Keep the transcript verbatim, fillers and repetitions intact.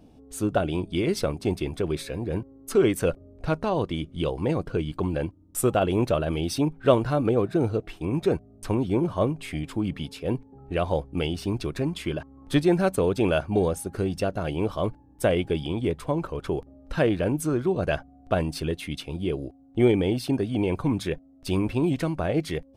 斯大林也想见见这位神人，测一测他到底有没有特异功能。斯大林找来梅辛，让他没有任何凭证从银行取出一笔钱，然后梅辛就真去了。只见他走进了莫斯科一家大银行，在一个营业窗口处泰然自若地办起了取钱业务。因为梅辛的意念控制，仅凭一张白纸